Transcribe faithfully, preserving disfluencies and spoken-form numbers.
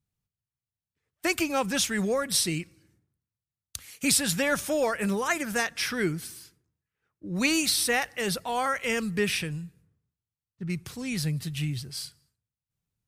Thinking of this reward seat, he says, therefore, in light of that truth, we set as our ambition to be pleasing to Jesus.